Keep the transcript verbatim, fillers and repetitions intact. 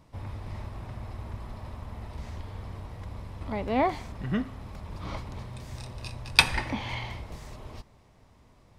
Right there? Mm-hmm.